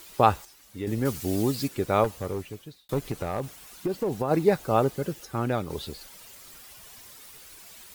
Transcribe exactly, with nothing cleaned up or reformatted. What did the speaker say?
پتھ ییٚلہِ مےٚ بوٗز زِ کتاب فروشس چھِ سۄ کتاب یۄس بہٕ واریاہ کالہٕ پٮ۪ٹھٕ ژھانڈان اوسُس۔